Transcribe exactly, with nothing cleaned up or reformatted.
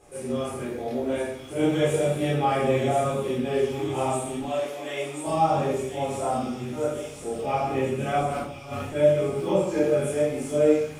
În noastre comune, trebuie să fie mai degrabă prilejul asumării unei mari responsabilități, o parte dreaptă pentru toți cetățenii săi,